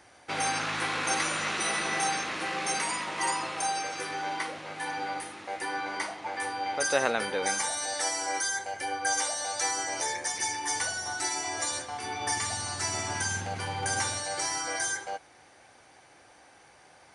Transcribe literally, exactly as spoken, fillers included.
What the hell I'm doing?